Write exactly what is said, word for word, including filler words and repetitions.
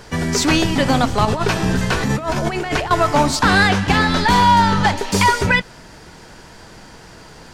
Sweeter than a flower, growing by the hour goes. I got love every